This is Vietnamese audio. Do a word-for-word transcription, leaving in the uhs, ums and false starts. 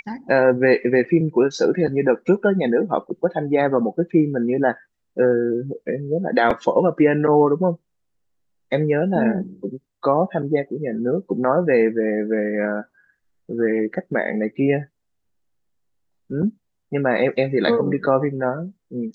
Ờ, về về phim của lịch sử thì hình như đợt trước đó nhà nước họ cũng có tham gia vào một cái phim mình như là ờ, em nhớ là Đào phở và piano đúng không? Em nhớ Ừ. là cũng có tham gia của nhà nước, cũng nói về về về ờ, về cách mạng này kia. Ừ. Nhưng mà em em thì lại không đi Ừ. coi phim đó. Ừ.